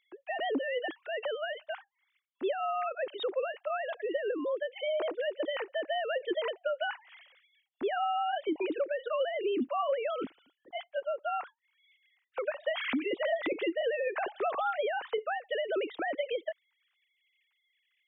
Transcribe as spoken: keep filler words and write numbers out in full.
Joo, kaikki sukulaiset on aina kysellyt multa, että hei, voitko tehdä tätä ja voitko tehdä tota. Joo, sit niitä rupes olemaan niin paljon, että tota, rupes se kysely, kysely kasvamaan ja sit mä ajattelin, että miksi mä en tekisi